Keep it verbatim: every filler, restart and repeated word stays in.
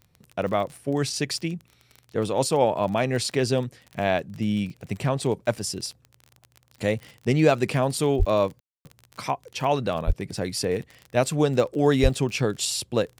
at about four sixty. There was also a, a minor schism at the at the Council of Ephesus. Okay, then you have the Council of Chalcedon, I think is how you say it. That's when the Oriental Church split.